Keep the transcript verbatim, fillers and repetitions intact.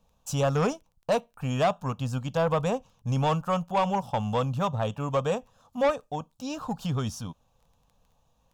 চিয়ালৈ এক ক্ৰীড়া প্ৰতিযোগিতাৰ বাবে নিমন্ত্ৰণ পোৱা মোৰ সম্বন্ধীয় ভাইটোৰ বাবে মই অতি সুখী হৈছোঁ